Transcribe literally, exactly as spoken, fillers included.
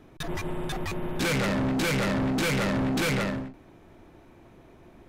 Dinner, dinner, dinner, dinner.